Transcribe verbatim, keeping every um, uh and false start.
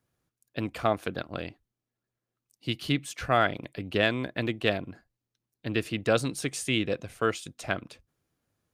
and confidently. He keeps trying again and again, and if he doesn't succeed at the first attempt,